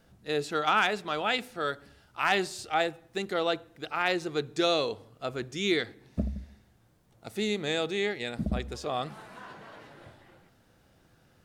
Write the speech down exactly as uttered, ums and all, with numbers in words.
is her eyes. My wife, her eyes, I think, are like the eyes of a doe, of a deer. A female deer, you know, like the song.